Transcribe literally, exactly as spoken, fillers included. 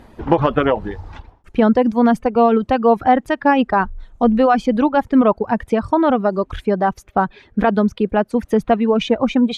bohaterowie. W piątek dwunastego lutego w R C K i K odbyła się druga w tym roku akcja honorowego krwiodawstwa. W radomskiej placówce stawiło się osiemdziesiąt